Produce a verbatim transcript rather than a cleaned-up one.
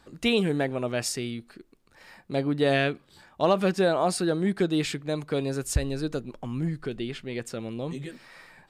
Tény, hogy megvan a veszélyük. Meg ugye alapvetően az, hogy a működésük nem környezetszennyező, tehát a működés, még egyszer mondom, igen.